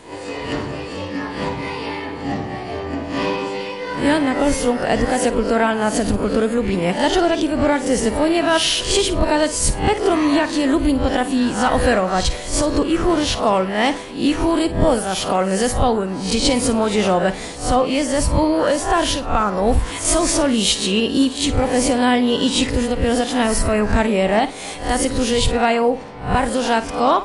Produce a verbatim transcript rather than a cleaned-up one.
Joanna Kolstrunk, Edukacja Kulturalna, Centrum Kultury w Lublinie. Dlaczego taki wybór artysty? Ponieważ chcieliśmy pokazać spektrum, jakie Lublin potrafi zaoferować. Są tu i chóry szkolne, i chóry pozaszkolne, zespoły dziecięco-młodzieżowe. Są, jest zespół starszych panów, są soliści, i ci profesjonalni, i ci, którzy dopiero zaczynają swoją karierę. Tacy, którzy śpiewają bardzo rzadko,